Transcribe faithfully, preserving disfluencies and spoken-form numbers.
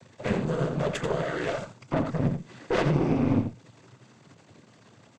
in the metro area.